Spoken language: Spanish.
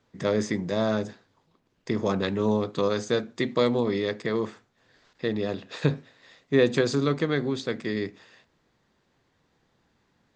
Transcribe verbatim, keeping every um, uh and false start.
La vecindad, Tijuana no, todo este tipo de movida que, uff, genial. Y de hecho eso es lo que me gusta, que